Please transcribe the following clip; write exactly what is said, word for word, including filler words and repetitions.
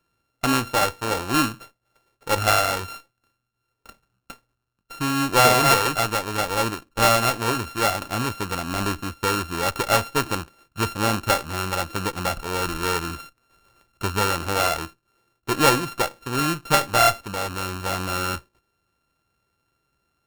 I mean, sorry, for a week that has two, well, I got, we got loaded, well, not loaded, yeah, I'm just thinking of Monday through Thursday. I, I was thinking just one cut game, but I'm forgetting about the loaded readies, because they're in Hawaii. But yeah, you've got three cut basketball games on there.